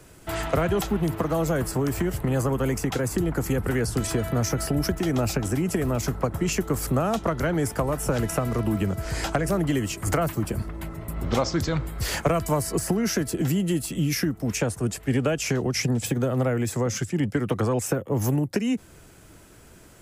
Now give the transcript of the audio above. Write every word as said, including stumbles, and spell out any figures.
Радио «Спутник» продолжает свой эфир. Меня зовут Алексей Красильников. Я приветствую всех наших слушателей, наших зрителей, наших подписчиков на программе «Эскалация» Александра Дугина. Александр Гелевич, здравствуйте. Здравствуйте. Рад вас слышать, видеть и еще и поучаствовать в передаче. Очень всегда нравились ваши эфиры. Теперь вот оказался внутри.